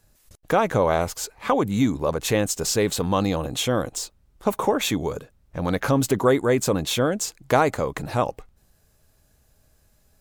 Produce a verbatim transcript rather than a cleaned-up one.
Geico asks, how would you love a chance to save some money on insurance? Of course you would. And when it comes to great rates on insurance, Geico can help.